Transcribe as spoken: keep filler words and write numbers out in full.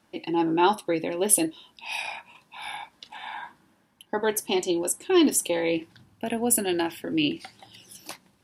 and I'm a mouth breather. Listen. Herbert's panting was kind of scary, but it wasn't enough for me.